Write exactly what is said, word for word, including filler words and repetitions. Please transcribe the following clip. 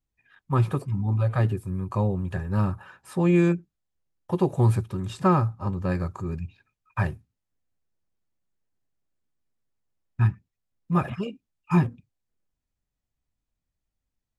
まあ、一つの問題解決に向かおうみたいな、そういうことをコンセプトにした、あの、大学でした。はい。はい。まあ、え、はい。